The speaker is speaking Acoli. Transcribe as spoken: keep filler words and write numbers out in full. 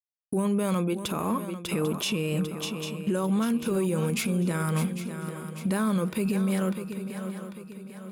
Won bene bito pe ocer. Lok man pe oyomo cwiny dano. Dano pe gimito